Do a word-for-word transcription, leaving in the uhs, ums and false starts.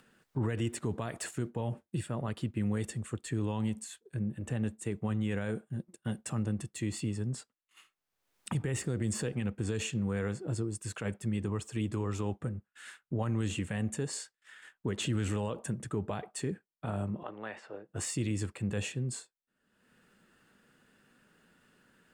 ready to go back to football. He felt like he'd been waiting for too long. He'd intended to take one year out, and it, and it turned into two seasons. He'd basically been sitting in a position where, as, as it was described to me, there were three doors open. One was Juventus, which he was reluctant to go back to, um, unless a, a series of conditions